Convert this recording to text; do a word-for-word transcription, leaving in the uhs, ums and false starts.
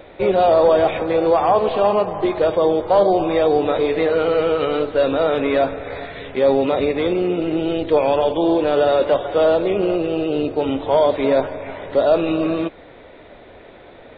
ويحمل عرش ربك فوقهم يومئذ ثمانية يومئذ تعرضون لا تخفى منكم خافية فأما